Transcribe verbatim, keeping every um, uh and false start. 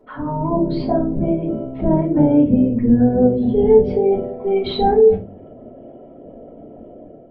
好想你在每一个日期里闪